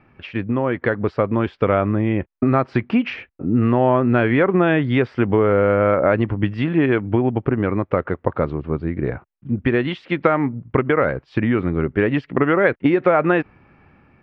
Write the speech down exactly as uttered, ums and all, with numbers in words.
очередной, как бы, с одной стороны, наци-кич, но, наверное, если бы они победили, было бы примерно так, как показывают в этой игре. Периодически там пробирает, серьезно говорю, периодически пробирает. И это одна из